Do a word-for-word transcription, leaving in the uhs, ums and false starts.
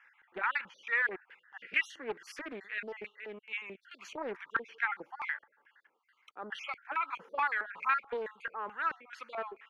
God shared the history of the city, and they and he told the story of the Great Chicago Fire. Um, the Chicago Fire happened, um, really, it was about